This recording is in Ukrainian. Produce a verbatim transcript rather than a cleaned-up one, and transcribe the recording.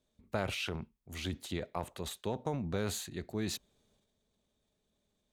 першим в житті автостопом без якоїсь